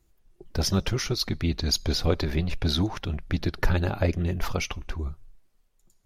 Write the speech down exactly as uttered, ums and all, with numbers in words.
Das Naturschutzgebiet ist bis heute wenig besucht und bietet keine eigene Infrastruktur.